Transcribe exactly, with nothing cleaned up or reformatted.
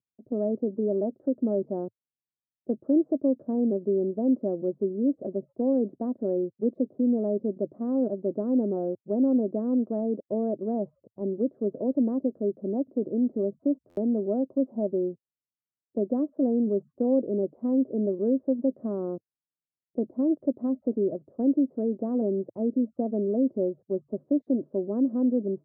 operated the electric motor. The principal claim of the inventor was the use of a storage battery, which accumulated the power of the dynamo, when on a downgrade, or at rest, and which was automatically connected in to assist when the work was heavy. The gasoline was stored in a tank in the roof of the car. The tank capacity of twenty-three gallons (eighty-seven liters) was sufficient for one hundred